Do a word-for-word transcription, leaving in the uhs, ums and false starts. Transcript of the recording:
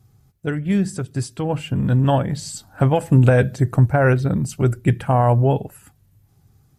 Their use of distortion and noise have often led to comparisons with Guitar Wolf.